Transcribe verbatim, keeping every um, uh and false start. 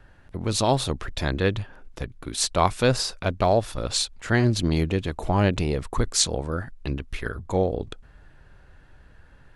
It was also pretended that Gustavus Adolphus transmuted a quantity of quicksilver into pure gold.